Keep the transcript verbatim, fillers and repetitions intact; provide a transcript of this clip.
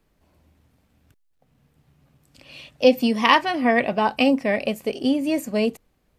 If you haven't heard about Anchor, it's the easiest way